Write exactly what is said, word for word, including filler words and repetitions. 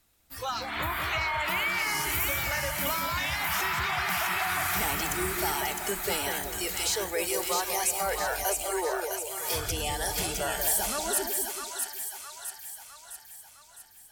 ninety-three point five The Fan, the official radio broadcast partner of your Indiana Fever. Summer was a